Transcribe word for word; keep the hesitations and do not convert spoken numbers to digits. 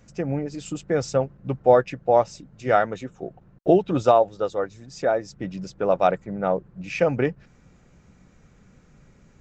testemunhas e suspensão do porte e posse de armas de fogo. Outros alvos das ordens judiciais expedidas pela Vara Criminal de Xambrê